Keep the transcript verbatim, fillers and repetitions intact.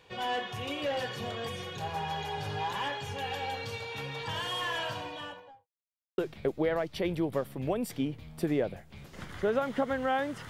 My dear, till it's Look at where I change over from one ski to the other. So as I'm coming round,